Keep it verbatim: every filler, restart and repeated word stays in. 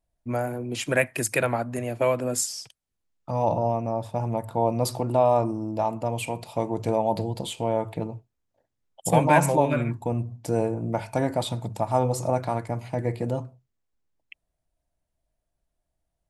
ما مش مركز كده مع الدنيا، فهو ده بس. اه اه انا فاهمك. هو الناس كلها اللي عندها مشروع تخرج بتبقى مضغوطة شوية وكده. خصوصا وانا بقى الموضوع ده اصلا لما- كنت محتاجك عشان كنت حابب اسألك على كام حاجة كده.